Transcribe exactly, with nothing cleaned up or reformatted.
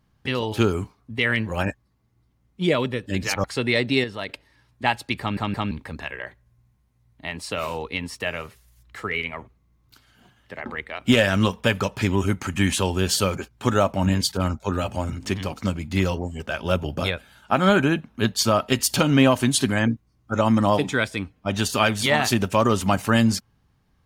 build Two. their in right. Yeah, with the, exactly. exactly. So the idea is like that's become come come competitor, and so instead of creating a, did I break up? Yeah, and look, they've got people who produce all this, so to put it up on Insta and put it up on TikTok's mm-hmm. no big deal when you're at that level. But yep. I don't know, dude. It's uh, it's turned me off Instagram. But I'm an old. Interesting. I just I just yeah. want to see the photos of my friends